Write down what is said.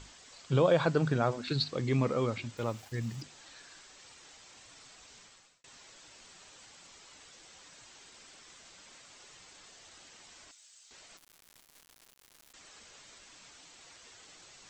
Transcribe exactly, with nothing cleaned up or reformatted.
اللي هو اي حد ممكن يلعبها، مش لازم تبقى جيمر قوي عشان تلعب الحاجات دي.